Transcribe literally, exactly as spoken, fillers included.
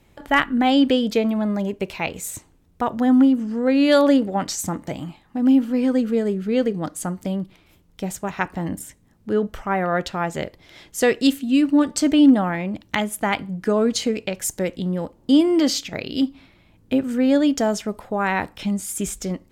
That may be genuinely the case. But when we really want something, when we really, really, really want something, guess what happens? We'll prioritize it. So if you want to be known as that go-to expert in your industry, it really does require consistent